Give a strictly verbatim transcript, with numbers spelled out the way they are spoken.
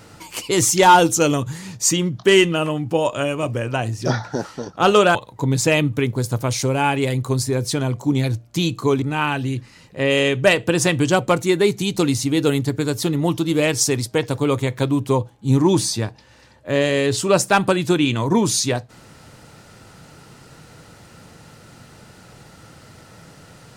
che si alzano, si impennano un po', eh, vabbè dai. Sì. Allora, come sempre in questa fascia oraria, in considerazione alcuni articoli finali, eh, beh, per esempio già a partire dai titoli si vedono interpretazioni molto diverse rispetto a quello che è accaduto in Russia. Eh, sulla Stampa di Torino, Russia